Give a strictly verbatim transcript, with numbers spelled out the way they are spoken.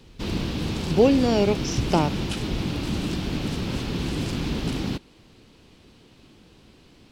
больно рокстар